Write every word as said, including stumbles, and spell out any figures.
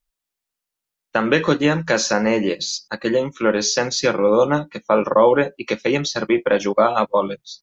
També collíem cassanelles, aquella inflorescència rodona que fa el roure i que fèiem servir per a jugar a boles.